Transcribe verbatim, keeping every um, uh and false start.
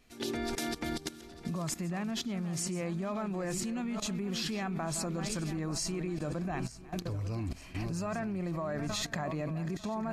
Gosti današnje emisije Jovan Vujasinović, bivši ambasador Srbije u Siriji. Dobar dan. Dobar dan. Zoran Milivojević, karijerni diplomat,